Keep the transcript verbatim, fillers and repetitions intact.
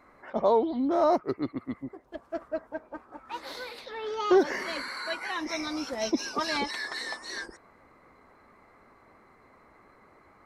Oh no! Wait, wait down on his leg. On it.